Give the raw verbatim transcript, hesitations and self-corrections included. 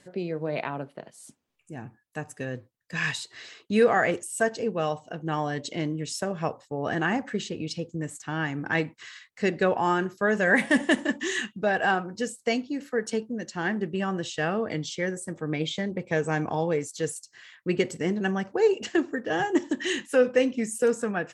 be your way out of this. Yeah, that's good. Gosh, you are a, such a wealth of knowledge and you're so helpful. And I appreciate you taking this time. I could go on further, but um, just thank you for taking the time to be on the show and share this information, because I'm always just, we get to the end and I'm like, wait, we're done. So thank you so, so much.